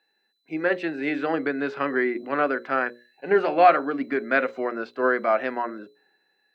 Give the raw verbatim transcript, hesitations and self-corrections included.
he mentions he's only been this hungry one other time. And there's a lot of really good metaphor in this story about him on his